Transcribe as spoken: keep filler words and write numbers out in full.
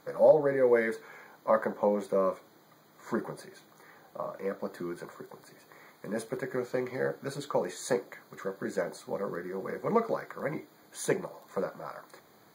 And all radio waves are composed of frequencies, uh, amplitudes and frequencies. In this particular thing here, this is called a sync, which represents what a radio wave would look like, or any signal for that matter.